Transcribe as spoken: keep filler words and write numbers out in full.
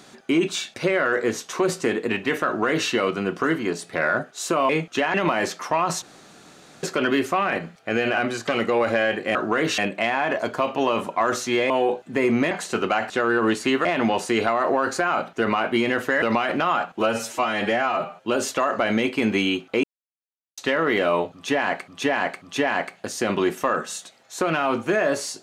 Each pair is twisted at a different ratio than the previous pair. So randomized cross is going to be fine. And then I'm just going to go ahead and ratio and add a couple of R C A. So they mix to the back stereo receiver, and we'll see how it works out. There might be interference, there might not. Let's find out. Let's start by making the A stereo jack, jack, jack assembly first. So now this